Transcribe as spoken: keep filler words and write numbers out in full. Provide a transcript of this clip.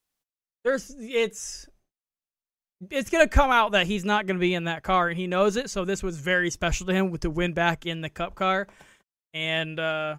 there's it's it's gonna come out that he's not gonna be in that car, and he knows it. So this was very special to him with the win back in the Cup car, and uh,